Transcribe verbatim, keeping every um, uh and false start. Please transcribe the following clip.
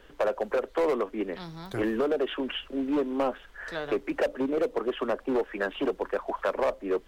para comprar todos los bienes. Uh-huh. El dólar es un, un bien más, claro, que pica primero porque es un activo financiero, porque ajusta rápido,